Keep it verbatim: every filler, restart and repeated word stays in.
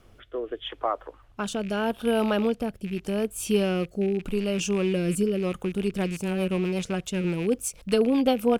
douăzeci și patru. Așadar, mai multe activități cu prilejul Zilelor Culturii Tradiționale Românești la Cernăuți. De unde vor